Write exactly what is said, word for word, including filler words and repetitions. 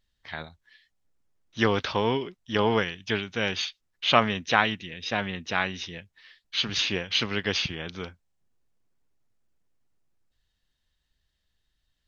开了，有头有尾，就是在上面加一点，下面加一些，是不是学？是不是个学字？